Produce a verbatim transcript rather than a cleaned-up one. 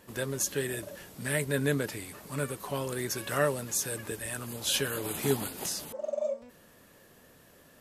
demonstrated magnanimity, one of the qualities that Darwin said that animals share with humans.